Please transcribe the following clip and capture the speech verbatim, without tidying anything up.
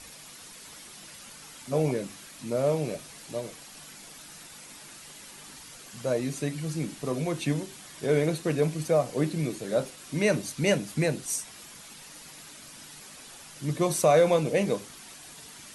Não lembro. Não lembro. Não lembro. Daí eu sei que, tipo assim, por algum motivo, eu e o Engels perdemos por, sei lá, oito minutos, tá ligado? Menos, menos, menos. No que eu saio, mano, Engel,